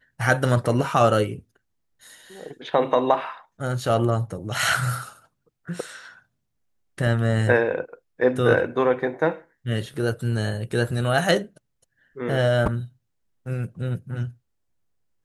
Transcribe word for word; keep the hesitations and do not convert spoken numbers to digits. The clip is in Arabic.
لحد ما نطلعها قريب. مش هنطلعها. ان شاء الله نطلعها. تمام. آه، ابدأ دور. دورك انت. ماشي كده اتنين، كده اتنين واحد. مم. أم... م- م- م.